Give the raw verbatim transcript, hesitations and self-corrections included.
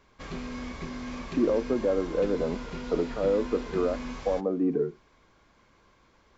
He also gathers evidence for the trials of Iraq's former leaders.